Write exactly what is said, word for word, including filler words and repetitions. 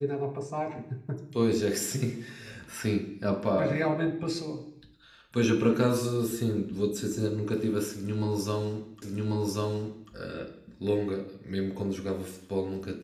Não nada a passar. Pois é que sim, sim, Mas opá. realmente passou. Pois eu por acaso, assim, vou-te ser sincero, nunca tive assim nenhuma lesão, nenhuma lesão ah, longa, mesmo quando jogava futebol nunca